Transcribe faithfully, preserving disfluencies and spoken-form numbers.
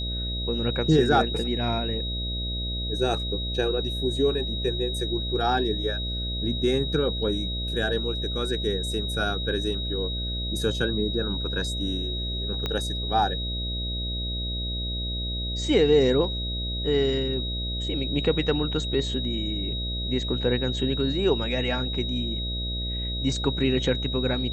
quando una Sì, canzone esatto, diventa sì. virale. Esatto, c'è una diffusione di tendenze culturali lì, eh, lì dentro puoi creare molte cose che senza, per esempio, i social media non potresti, non potresti trovare. Sì, è vero. Eh, sì, mi, mi capita molto spesso di, di ascoltare canzoni così, o magari anche di, di scoprire certi programmi